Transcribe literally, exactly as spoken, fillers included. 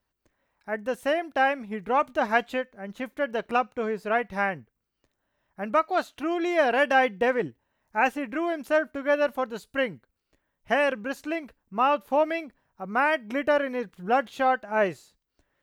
At the same time, he dropped the hatchet and shifted the club to his right hand. And Buck was truly a red-eyed devil as he drew himself together for the spring, hair bristling, mouth foaming, a mad glitter in his bloodshot eyes.